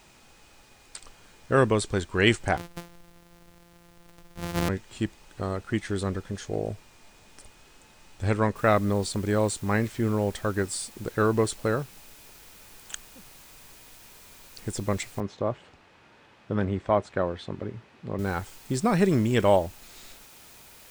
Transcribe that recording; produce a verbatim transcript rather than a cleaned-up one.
Erebos plays Gravepact. Might keep uh, creatures under control. The Hedron Crab mills somebody else. Mind Funeral targets the Erebos player. Hits a bunch of fun stuff. And then he Thought Scours somebody. Oh, Nath. He's not hitting me at all.